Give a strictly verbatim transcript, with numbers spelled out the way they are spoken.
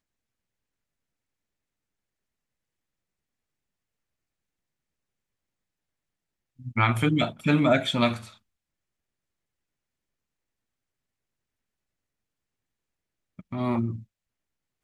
يعني فيلم فيلم اكشن اكتر. اه.